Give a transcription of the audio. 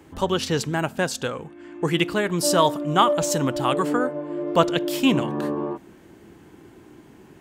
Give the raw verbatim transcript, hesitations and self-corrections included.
published his manifesto, where he declared himself not a cinematographer, but a Kinok,